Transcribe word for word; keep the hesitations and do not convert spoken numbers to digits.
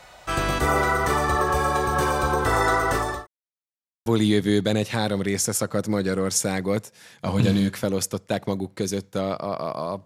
jövőben egy három részre szakadt Magyarországot, ahogy a nők felosztották maguk között a, a, a